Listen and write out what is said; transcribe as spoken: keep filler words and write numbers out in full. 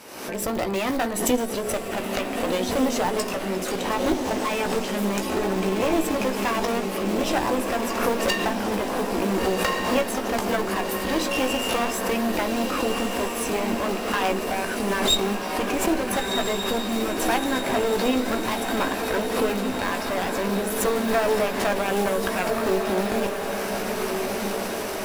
gesund ernähren, dann ist dieses Rezept perfekt für dich. Ich mische alle trockenen Zutaten, von Eier, Butter, Milch, Öl und die Lebensmittelfarbe. Mische alles ganz kurz und dann kommt der Kuchen in den Ofen. Jetzt noch das Low Carb Frischkäse-Frosting, dann den Kuchen verzieren und einfach naschen. Mit diesem Rezept hat der Kuchen nur zweihundert Kalorien und eins Komma acht Gramm Kohlenhydrate, also ein gesunder, leckerer Low Carb Kuchen.